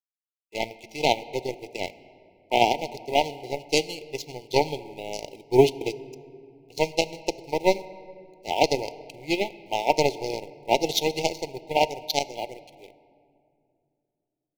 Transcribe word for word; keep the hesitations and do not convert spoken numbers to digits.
يعني كتير عن الجدول بتاعي. فانا كنت بعمل نظام تاني اسمه نظام البرو سبليت. النظام ده ان انت بتمرن عضله كبيره مع عضله صغيره، العضله الصغيره دي اصلا بتكون عضله مساعده للعضله الكبيره.